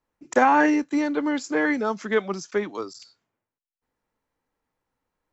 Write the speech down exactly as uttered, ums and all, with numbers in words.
die at the end of Mercenary? Now I'm forgetting what his fate was.